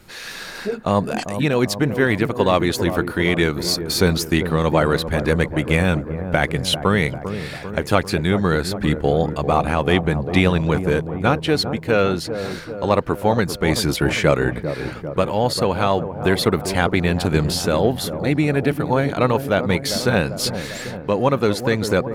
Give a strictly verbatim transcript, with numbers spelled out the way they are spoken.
Um, you know, it's been very difficult, obviously, for creatives since the coronavirus pandemic began back in spring. I've talked to numerous people about how they've been dealing with it, not just because a lot of performance spaces are shuttered, but also how they're sort of tapping into themselves, maybe in a different way. I don't know if that makes sense. But one of those things that